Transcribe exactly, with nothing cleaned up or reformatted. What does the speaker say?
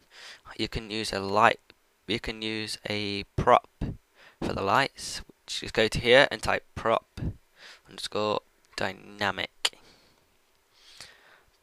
You can use a light, you can use a prop for the lights. Just go to here and type prop underscore dynamic.